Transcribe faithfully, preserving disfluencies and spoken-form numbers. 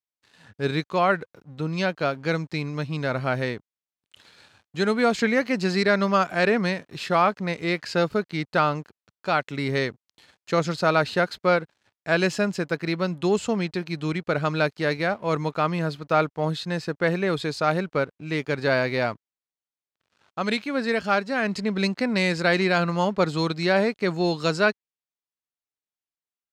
Record دنیا کا گرم تین مہینہ رہا ہے۔ جنوبی آسٹریلیا کے جزیرہ نما ایرے میں شارک نے ایک سرفر کی ٹانگ کاٹ لی ہے۔ چونسٹھ سالہ شخص پر ایلیسن سے تقریباً دو سو میٹر کی دوری پر حملہ کیا گیا اور مقامی ہسپتال پہنچنے سے پہلے اسے ساحل پر لے کر جایا گیا۔ امریکی وزیر خارجہ اینٹنی بلنکن نے اسرائیلی رہنماؤں پر زور دیا ہے کہ وہ غزہ